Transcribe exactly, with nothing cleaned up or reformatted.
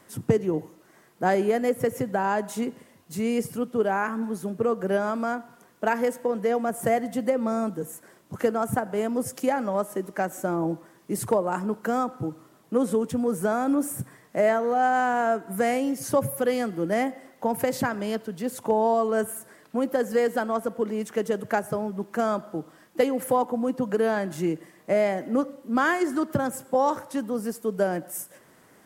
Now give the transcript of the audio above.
superior. Daí a necessidade de estruturarmos um programa para responder uma série de demandas, porque nós sabemos que a nossa educação escolar no campo, nos últimos anos, ela vem sofrendo, né, com fechamento de escolas. Muitas vezes a nossa política de educação do campo tem um foco muito grande, é, no, mais no transporte dos estudantes